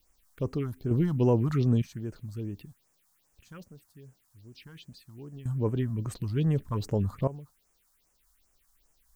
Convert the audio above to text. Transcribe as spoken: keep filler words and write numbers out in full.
которая впервые была выражена еще в Ветхом Завете. В частности, звучащим сегодня во время богослужения в православных храмах